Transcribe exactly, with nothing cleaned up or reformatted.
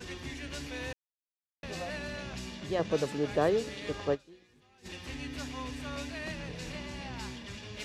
Я понаблюдаю, как водитель